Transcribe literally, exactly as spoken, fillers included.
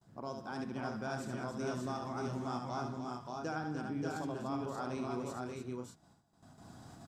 عن ابن عباس رضي الله عنهما قال: دعا النبي صلى الله عليه وسلم